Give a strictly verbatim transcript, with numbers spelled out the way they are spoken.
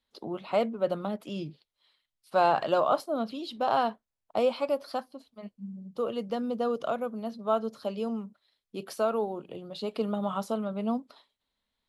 والحياة بيبقى دمها تقيل، فلو أصلًا ما فيش بقى أي حاجة تخفف من تُقل الدم ده وتقرّب الناس ببعض وتخلّيهم يكسروا المشاكل مهما حصل ما بينهم،